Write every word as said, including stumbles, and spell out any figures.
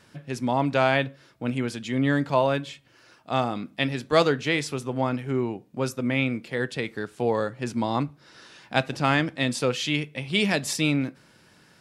His mom died when he was a junior in college. Um, and his brother Jace was the one who was the main caretaker for his mom at the time. And so she, he had seen